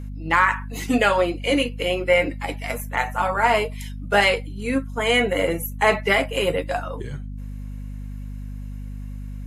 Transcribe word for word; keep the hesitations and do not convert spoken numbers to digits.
not knowing anything, then I guess that's all right. But you planned this a decade ago. Yeah.